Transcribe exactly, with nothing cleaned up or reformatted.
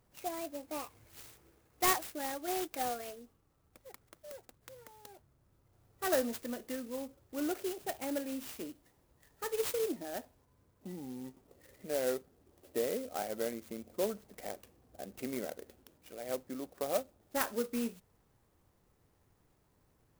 Try the vet. That's where we're going. Hello, Mister McDougall. We're looking for Emily's sheep. Have you seen her? Hmm, no. Today I have only seen Florence the cat and Timmy Rabbit. Shall I help you look for her? That would be